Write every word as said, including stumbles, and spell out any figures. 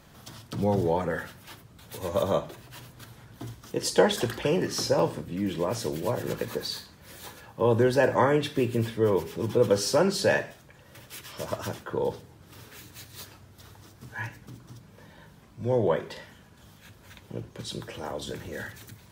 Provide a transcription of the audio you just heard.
More water. Whoa. It starts to paint itself if you use lots of water. Look at this. Oh, there's that orange peeking through. A little bit of a sunset. Cool. All right. More white. I'm gonna put some clouds in here.